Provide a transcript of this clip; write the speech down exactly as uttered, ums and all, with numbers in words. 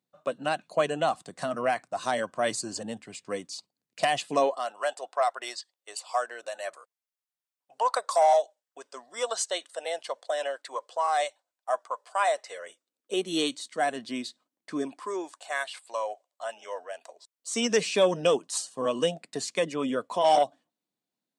but not quite enough to counteract the higher prices and interest rates. Cash flow on rental properties is harder than ever. Book a call with the Real Estate Financial Planner to apply our proprietary eighty-eight strategies to improve cash flow on your rentals. See the show notes for a link to schedule your call